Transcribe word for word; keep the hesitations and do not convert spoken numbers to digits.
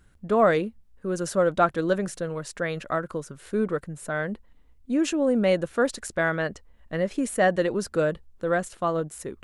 Dory, who was a sort of Doctor Livingstone where strange articles of food were concerned, usually made the first experiment, and if he said that it was good, the rest followed suit.